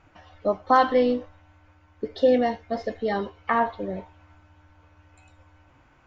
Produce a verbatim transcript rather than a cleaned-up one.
but probably became a marsupium after it.